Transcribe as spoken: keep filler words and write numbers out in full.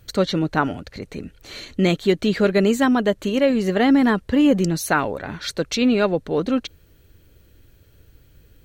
Što ćemo tamo otkriti? Neki od tih organizama datiraju iz vremena prije dinosaura, što čini ovo područje